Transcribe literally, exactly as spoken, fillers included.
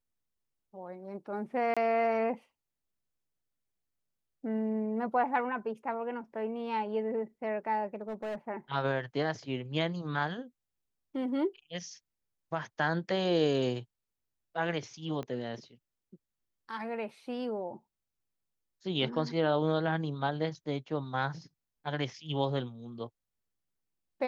Uy, entonces, mm, ¿me puedes dar una pista? Porque no estoy ni ahí de cerca, creo que puede ser. A ver, te iba a decir, mi animal Ujú. es bastante agresivo, te voy a decir. Agresivo. Sí, es Ah, considerado uno de los animales, de hecho, más agresivos del mundo.